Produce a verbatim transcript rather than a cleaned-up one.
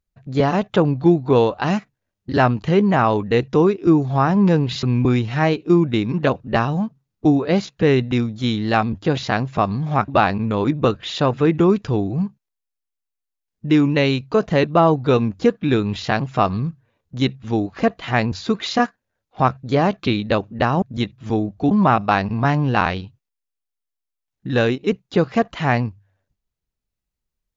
giá trong Google Ads. Làm thế nào để tối ưu hóa ngân sách? mười hai ưu điểm độc đáo. u ét pê điều gì làm cho sản phẩm hoặc bạn nổi bật so với đối thủ? Điều này có thể bao gồm chất lượng sản phẩm, dịch vụ khách hàng xuất sắc, hoặc giá trị độc đáo dịch vụ của mà bạn mang lại. Lợi ích cho khách hàng.